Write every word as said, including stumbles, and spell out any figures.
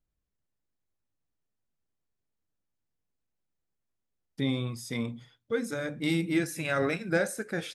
Sim, sim. Pois é, e, e assim, além dessa questão